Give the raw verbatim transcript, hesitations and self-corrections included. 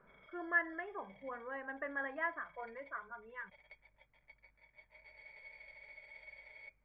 คือมันไม่สมควรเว้ยมันเป็นมารยาทสากลด้วยซ้ำแบบนี้